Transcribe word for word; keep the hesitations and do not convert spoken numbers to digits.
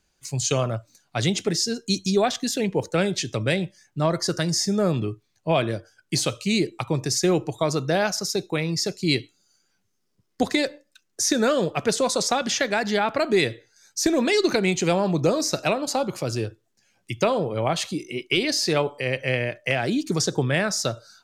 funciona. A gente precisa... E, e eu acho que isso é importante também na hora que você está ensinando. Olha, isso aqui aconteceu por causa dessa sequência aqui. Porque, senão, a pessoa só sabe chegar de A para B. Se no meio do caminho tiver uma mudança, ela não sabe o que fazer. Então, eu acho que esse é, é, é aí que você começa